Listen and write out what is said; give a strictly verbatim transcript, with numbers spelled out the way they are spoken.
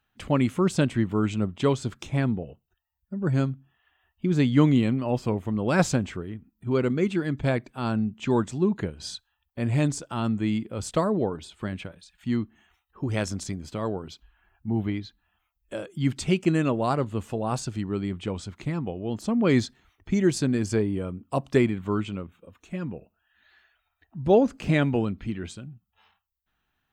twenty-first century version of Joseph Campbell. Remember him? He was a Jungian, also from the last century, who had a major impact on George Lucas and hence on the uh, Star Wars franchise. If you, who hasn't seen the Star Wars movies, uh, you've taken in a lot of the philosophy, really, of Joseph Campbell. Well, in some ways, Peterson is a um, updated version of, of Campbell. Both Campbell and Peterson